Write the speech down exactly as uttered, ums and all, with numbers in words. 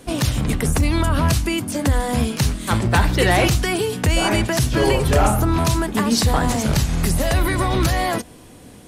You can see my heartbeat tonight. I'll be back today. Baby, best believe that's the moment I shine. Cause every romance